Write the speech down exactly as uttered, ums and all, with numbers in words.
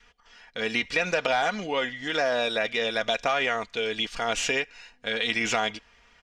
Euh, les plaines d'Abraham où a eu lieu la, la- la bataille entre les Français euh, et les Anglais.